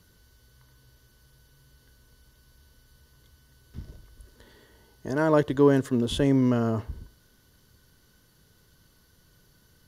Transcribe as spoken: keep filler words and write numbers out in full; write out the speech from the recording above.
And I like to go in from the same uh,